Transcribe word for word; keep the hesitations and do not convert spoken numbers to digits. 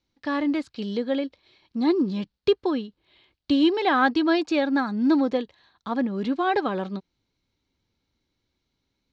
ക്കാരന്റെ സ്കില്ലുകളിൽ ഞാൻ ഞെട്ടിപ്പോയി. ടീമിൽ ആദ്യമായി ചേർന്ന അന്ന് മുതൽ അവൻ ഒരുപാട് വളർന്നു.